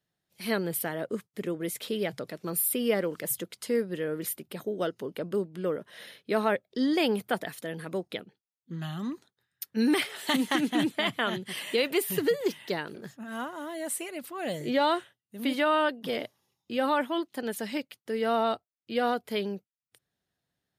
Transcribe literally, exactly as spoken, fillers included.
hennes så här upproriskhet och att man ser olika strukturer och vill sticka hål på olika bubblor. Jag har längtat efter den här boken. Men? Men, men jag är besviken. Ja, jag ser det på dig. Ja, för jag, jag har hållit henne så högt och jag, jag har tänkt